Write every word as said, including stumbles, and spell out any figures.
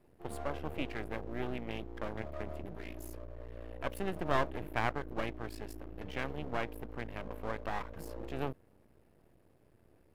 with special features that really make garment printing a breeze. Epson has developed a fabric wiper system that gently wipes the print head before it docks, which is a